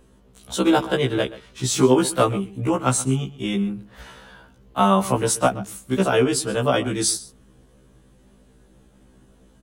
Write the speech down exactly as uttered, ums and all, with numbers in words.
So bila aku tanya dia, like, she should always tell me, don't ask me in uh, from the start, because I always, whenever I do this